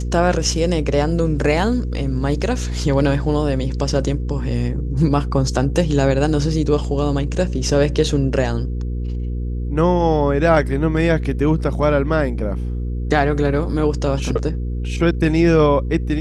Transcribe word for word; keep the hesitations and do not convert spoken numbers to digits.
Estaba recién eh, creando un realm en Minecraft y bueno, es uno de mis pasatiempos eh, más constantes y la verdad no sé si tú has jugado a Minecraft y sabes qué es un realm. No, Heracles, no me digas que te gusta jugar al Minecraft. Claro, claro, me gusta bastante. Yo, yo he tenido, he tenido